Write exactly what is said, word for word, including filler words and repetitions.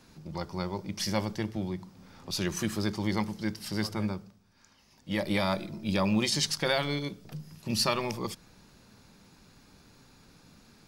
o Black Label, e precisava ter público. Ou seja, eu fui fazer televisão para poder fazer stand-up. E, e, há, e há humoristas que se calhar começaram a...